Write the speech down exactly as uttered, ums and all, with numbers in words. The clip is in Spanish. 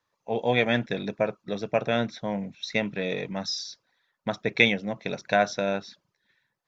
O- obviamente, el depart- los departamentos son siempre más, más pequeños, ¿no? Que las casas.